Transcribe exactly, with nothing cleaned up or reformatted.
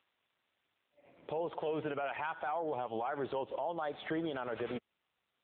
Polls close in about a half hour. We'll have live results all night streaming on our W